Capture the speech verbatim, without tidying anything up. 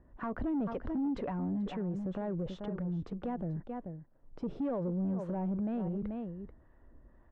How could I make it plain to Alan and Teresa that I wished to bring them together, to heal the wounds that I had made?